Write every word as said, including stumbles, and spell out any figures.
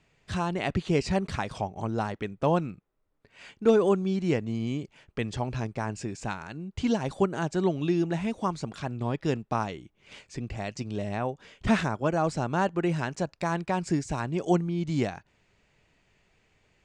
ค้าในแอปพลิเคชันขายของออนไลน์เป็นต้นโดยโอนมีเดียนี้เป็นช่องทางการสื่อสารที่หลายคนอาจจะหลงลืมและให้ความสำคัญน้อยเกินไปซึ่งแท้จริงแล้วถ้าหากว่าเราสามารถบริหารจัดการการสื่อสารในโอนมีเดีย